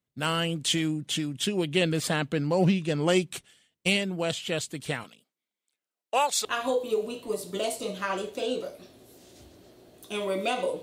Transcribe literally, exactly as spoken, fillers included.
nine two two two. Again, this happened Mohegan Lake in Westchester County. Also, I hope your week was blessed and highly favored. And remember,